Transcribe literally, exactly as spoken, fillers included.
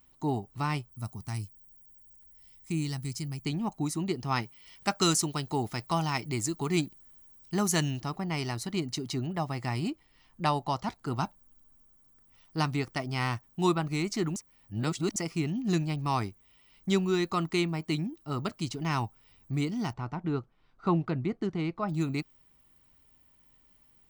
cổ, vai và cổ tay. Khi làm việc trên máy tính hoặc cúi xuống điện thoại, các cơ xung quanh cổ phải co lại để giữ cố định. Lâu dần, thói quen này làm xuất hiện triệu chứng đau vai gáy, đau co thắt cơ bắp. Làm việc tại nhà, ngồi bàn ghế chưa đúng sẽ khiến lưng nhanh mỏi. Nhiều người còn kê máy tính ở bất kỳ chỗ nào, miễn là thao tác được, không cần biết tư thế có ảnh hưởng đến